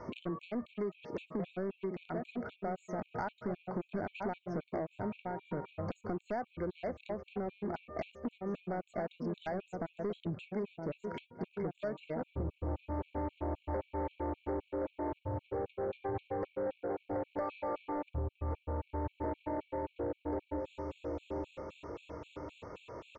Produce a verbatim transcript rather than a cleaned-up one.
und endlich ist die Folge am Funkschlosser Atriumkuchen am Schlagzeughaus am Schlagzeug. Das Konzert wurde live aufgenommen am ersten November zweitausenddreiundzwanzig im Spielkiosk in Volksberg.